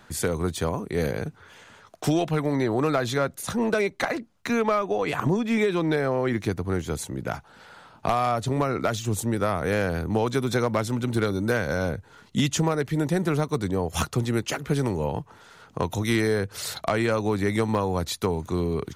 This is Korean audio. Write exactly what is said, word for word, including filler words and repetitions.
있어요. 그렇죠. 예. 구오팔공님, 오늘 날씨가 상당히 깔끔하고 야무지게 좋네요. 이렇게 또 보내주셨습니다. 아, 정말 날씨 좋습니다. 예. 뭐 어제도 제가 말씀을 좀 드렸는데, 예. 이 초 만에 피는 텐트를 샀거든요. 확 던지면 쫙 펴지는 거. 어, 거기에 아이하고 애기 엄마하고 같이 또 그